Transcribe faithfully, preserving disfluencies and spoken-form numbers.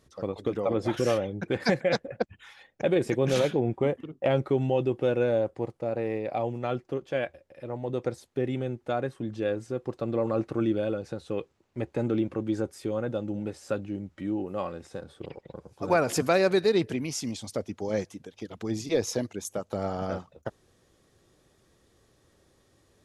Farò ascoltarlo sicuramente. E beh, secondo me comunque è anche un modo per portare a un altro, cioè era un modo per sperimentare sul jazz, portandolo a un altro livello, nel senso mettendo l'improvvisazione, dando un messaggio in più, no? Nel senso... Ma guarda, se vai a vedere i primissimi sono stati poeti, perché la poesia è sempre stata...